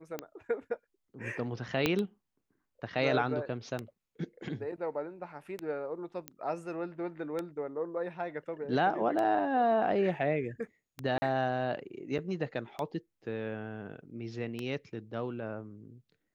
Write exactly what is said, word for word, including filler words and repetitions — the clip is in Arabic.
سنه. انت متخيل؟ تخيل ده عنده ده كام سنة. ده ايه ده؟ وبعدين ده حفيد، اقول له طب عز الولد ولد الولد، ولا اقول له اي حاجه؟ طب يعني لا خلينا ولا كده. اي حاجة. ده يا ابني ده كان حاطط آه، ميزانيات للدولة